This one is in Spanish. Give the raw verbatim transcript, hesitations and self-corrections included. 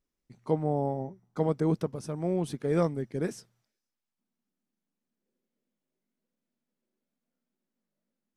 ¿Cómo, cómo te gusta pasar música y dónde? ¿Querés?